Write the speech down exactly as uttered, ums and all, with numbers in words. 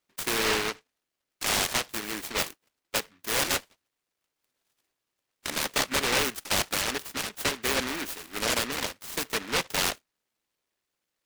to help you lose weight. But doing it, not that middle age stuff, and it's not so damn easy, you know what I mean? It's something to look at.